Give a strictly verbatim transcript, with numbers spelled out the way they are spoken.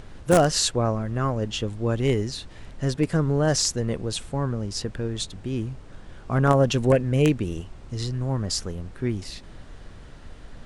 Thus, while our knowledge of what is has become less than it was formerly supposed to be, our knowledge of what may be is enormously increased.